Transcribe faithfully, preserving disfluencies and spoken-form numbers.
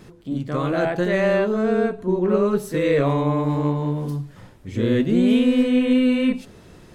Quittant la terre pour l'océan, je dis